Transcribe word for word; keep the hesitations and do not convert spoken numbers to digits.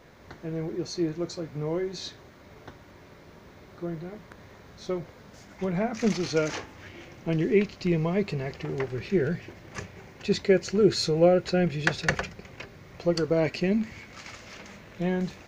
And then what you'll see, it looks like noise going down. So what happens is that on your H D M I connector over here, it just gets loose. So a lot of times you just have to plug her back in, and